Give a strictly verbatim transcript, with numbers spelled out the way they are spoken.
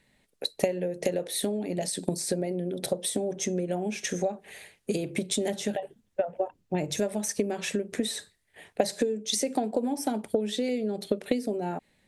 telle, telle option et la seconde semaine une autre option où tu mélanges, tu vois. Et puis tu naturellement, tu vas voir, ouais, tu vas voir ce qui marche le plus. Parce que tu sais, quand on commence un projet, une entreprise, on a